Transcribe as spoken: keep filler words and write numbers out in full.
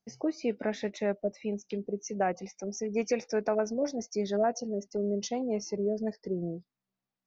Дискуссии, прошедшие под финским председательством, свидетельствуют о возможности и желательности уменьшения серьезных трений.